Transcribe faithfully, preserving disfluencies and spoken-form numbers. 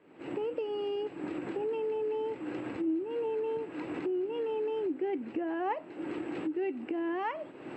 Good girl. Good girl.